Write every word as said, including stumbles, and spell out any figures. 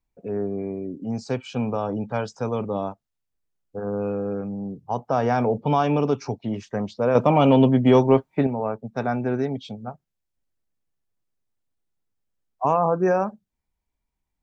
E, Inception'da, Interstellar'da, e, hatta yani Oppenheimer'ı da çok iyi işlemişler. Evet ama hani onu bir biyografi filmi olarak nitelendirdiğim için ben. Aa hadi ya.